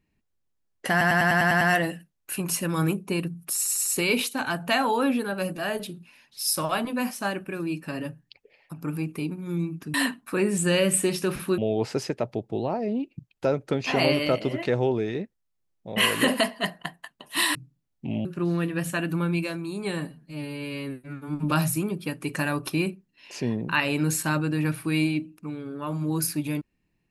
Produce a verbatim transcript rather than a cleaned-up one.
Cara, fim de semana inteiro, sexta até hoje, na verdade, só aniversário pra eu ir, cara. Aproveitei muito. Pois é, sexta eu fui. Moça, você tá popular, hein? Tá, tão te chamando pra tudo que É, é rolê. Olha. Hum, para um aniversário de uma amiga minha, é, num barzinho que ia ter karaokê. sim. Aí no sábado eu já fui pra um almoço de